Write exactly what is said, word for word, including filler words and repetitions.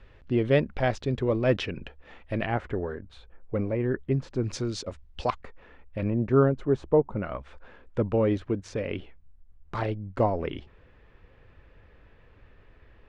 The event passed into a legend, and afterwards, when later instances of pluck and endurance were spoken of, the boys would say, "By golly!"